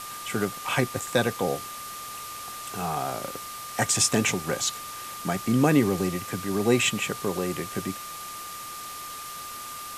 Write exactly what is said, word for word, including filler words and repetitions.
sort of hypothetical uh, existential risk. Might be money related, could be relationship related, could be